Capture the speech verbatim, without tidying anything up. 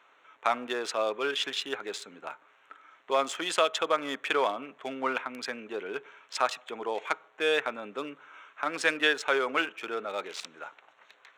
방제 사업을 실시하겠습니다. 또한 수의사 처방이 필요한 동물 항생제를 사십 종으로 확대하는 등 항생제 사용을 줄여나가겠습니다.